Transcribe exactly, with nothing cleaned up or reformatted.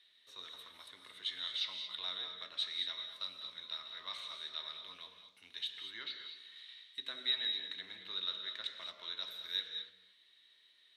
de la formación profesional son clave para seguir avanzando en la rebaja del abandono de estudios y también el incremento de las becas para poder acceder